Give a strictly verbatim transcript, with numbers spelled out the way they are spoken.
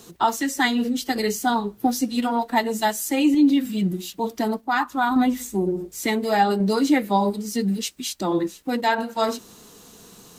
Ao cessar em vinte da agressão, conseguiram localizar seis indivíduos, portando quatro armas de fogo, sendo elas dois revólveres e duas pistolas. Foi dado voz